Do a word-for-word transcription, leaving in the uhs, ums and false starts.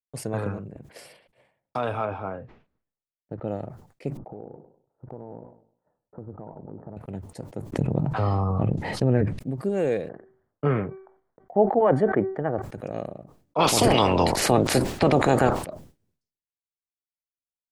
狭くなるんうん。だよ。はいはいはい。だから結構、そこの図書館はもう行かなくなっちゃったっていうのがある。あでもね、僕、あ。うん。高校は塾行ってなかったから、あ、もうずっそうなんだ。と、そう、ずっと独学だった。